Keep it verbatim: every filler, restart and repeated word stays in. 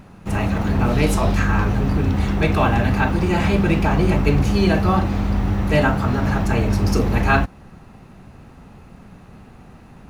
ใช่ครับเราได้สอบถามทั้งคุณไว้ก่อนแล้วนะครับเพื่อที่จะให้บริการได้อย่างเต็มที่แล้วก็ได้รับความน่าประทับใจอย่างสูงสุดนะครับ